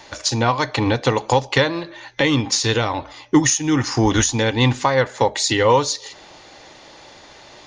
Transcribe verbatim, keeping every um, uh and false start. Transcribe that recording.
ttnaɣ akken ad tleqḍ kan ayen tesra i usnulfu d usnerni n Firefox iOS